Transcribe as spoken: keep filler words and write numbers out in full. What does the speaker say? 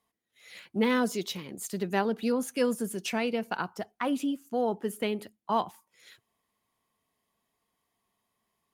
Now's your chance to develop your skills as a trader for up to eighty-four percent off.